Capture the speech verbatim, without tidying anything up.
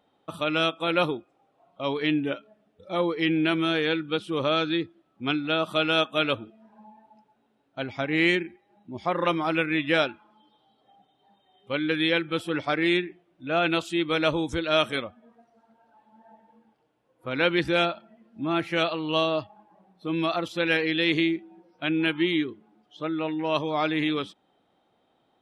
خلاق له أو, إن أو إنما يلبس هذه من لا خلاق له. الحرير محرم على الرجال، فالذي يلبس الحرير لا نصيب له في الآخرة. فلبث ما شاء الله ثم أرسل إليه النبي صلى الله عليه وسلم